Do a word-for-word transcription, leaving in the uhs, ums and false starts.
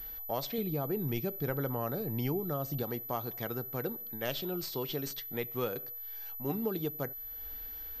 ஆஸ்திரேலியாவின் மிக பிரபலமான நியோ நாசி அமைப்பாக கருதப்படும் நேஷனல் சோஷலிஸ்ட் நெட்வொர்க் முன்மொழியப்பட்ட